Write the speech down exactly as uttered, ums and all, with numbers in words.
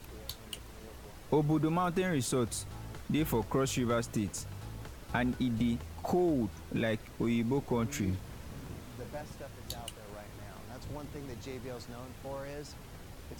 Obudu Mountain Resort dey for Cross River State and e dey cold like Oyibo country. The best stuff that's out there right now. That's one thing that J B L's known for is it's